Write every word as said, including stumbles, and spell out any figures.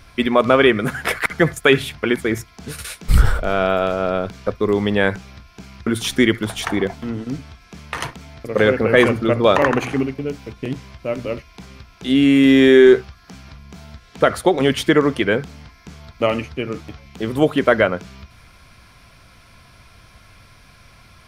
видимо, одновременно, как настоящий полицейский, который у меня плюс четыре, плюс четыре. Проверка на харизму плюс два. Коробочки буду кидать, окей. Так, дальше. И... Так, сколько? У него четыре руки, да? Да, у него четыре руки. И в двух ятагана.